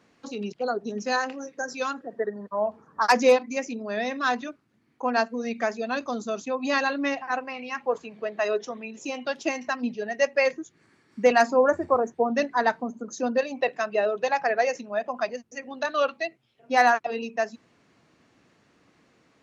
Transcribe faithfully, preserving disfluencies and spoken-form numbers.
inicia la audiencia de adjudicación que terminó ayer, diecinueve de mayo, con la adjudicación al consorcio Vial Armenia por cincuenta y ocho mil ciento ochenta millones de pesos de las obras que corresponden a la construcción del intercambiador de la carrera diecinueve con calle Segunda Norte y a la rehabilitación